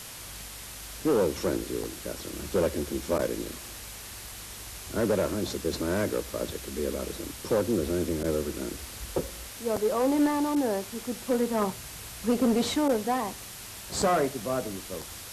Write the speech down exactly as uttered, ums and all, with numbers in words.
You're old friends, you and Catherine. I feel I can confide in you. I've got a hunch that this Niagara project could be about as important as anything I've ever done. You're the only man on earth who could pull it off. We can be sure of that. Sorry to bother you folks.